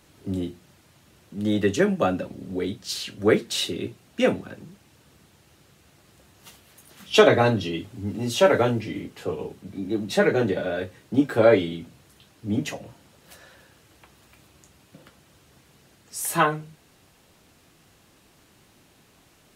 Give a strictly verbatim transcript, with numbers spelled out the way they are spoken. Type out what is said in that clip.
你你的正版的围棋围棋变文。下的感觉，下的感觉と下的感觉，你可以民众。三。